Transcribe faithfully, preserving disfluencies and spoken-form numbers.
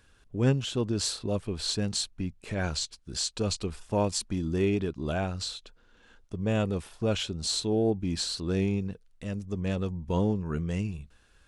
When shall this slough of sense be cast, this dust of thoughts be laid at last, the man of flesh and soul be slain, and the man of bone remain?